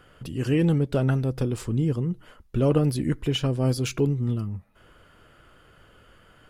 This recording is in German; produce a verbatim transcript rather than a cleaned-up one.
die Irene miteinander telefonieren, plaudern sie üblicherweise stundenlang.